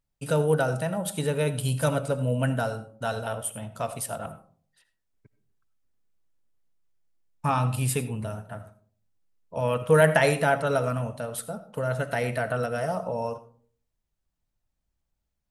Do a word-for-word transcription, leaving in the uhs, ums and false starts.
घी का वो डालते हैं ना, उसकी जगह घी का मतलब मोमन डाल डाल रहा है उसमें काफी सारा। हाँ, घी से गूंदा आटा। और थोड़ा टाइट आटा लगाना होता है उसका, थोड़ा सा टाइट आटा लगाया और